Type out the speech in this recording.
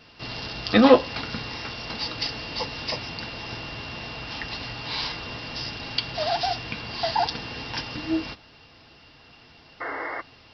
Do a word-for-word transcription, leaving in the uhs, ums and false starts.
이거